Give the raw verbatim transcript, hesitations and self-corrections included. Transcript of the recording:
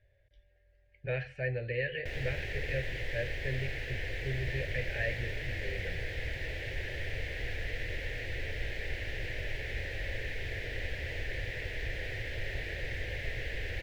Nach seiner Lehre machte er sich selbstständig und gründete ein eigenes Unternehmen.